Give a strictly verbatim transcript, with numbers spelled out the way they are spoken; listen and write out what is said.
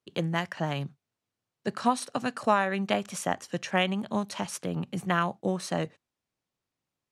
in their claim. The cost of acquiring datasets for training or testing is now also